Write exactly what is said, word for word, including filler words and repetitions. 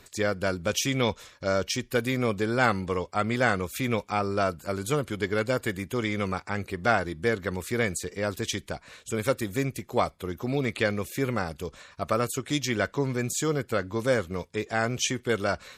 dal bacino eh, cittadino del Lambro a Milano fino alla, alle zone più degradate di Torino, ma anche Bari, Bergamo, Firenze e altre città. Sono infatti ventiquattro i comuni che hanno firmato a Palazzo Chigi la convenzione tra governo e ANCI per la